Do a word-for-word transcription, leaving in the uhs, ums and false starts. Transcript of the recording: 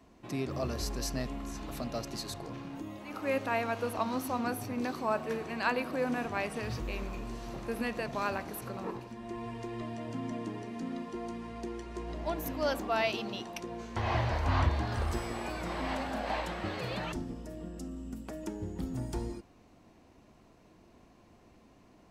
Hier alles, dit is net 'n fantastiese skool. Die goeie tye wat ons almal saam as vriende gehad het en al die goeie onderwysers en dit is net 'n baie lekker skool om te doen. Ons skool is baie uniek.